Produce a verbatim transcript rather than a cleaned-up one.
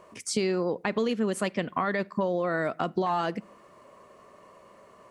to, I believe it was like an article or a blog